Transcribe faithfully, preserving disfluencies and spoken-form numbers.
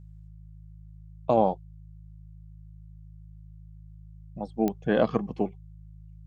اه، مظبوط، هي اخر بطولة.